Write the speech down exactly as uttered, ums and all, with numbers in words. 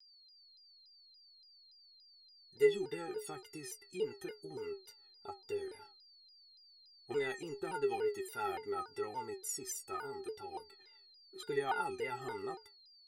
Det gjorde faktiskt inte ont att dö. Om jag inte hade varit i färd med att dra mitt sista andetag skulle jag aldrig ha hamnat